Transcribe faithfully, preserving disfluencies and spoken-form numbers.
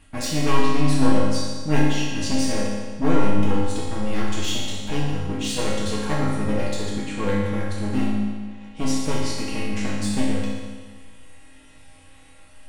As he wrote these words, which, as he said, were endorsed upon the outer sheet of paper which served as a cover for the letters which were enclosed within, his face became transfigured.